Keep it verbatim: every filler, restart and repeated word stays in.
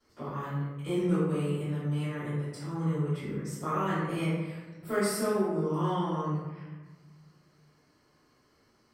on in the way, in the manner, in the tone in which we respond. And for so long,